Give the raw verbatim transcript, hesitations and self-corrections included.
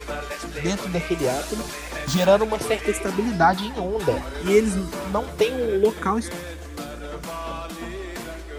dentro daquele átomo, gerando uma certa estabilidade em onda. E eles não têm um local